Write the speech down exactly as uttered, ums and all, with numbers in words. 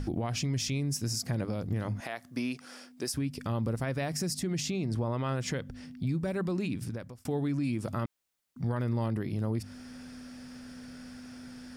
washing machines. This is kind of a, you know, hack B this week. Um, but if I have access to machines while I'm on a trip, you better believe that before we leave, I'm running laundry. You know, we've